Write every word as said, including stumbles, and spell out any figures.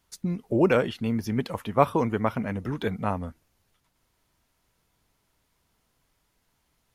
Oder ich nehme Sie mit auf die Wache und wir machen eine Blutentnahme.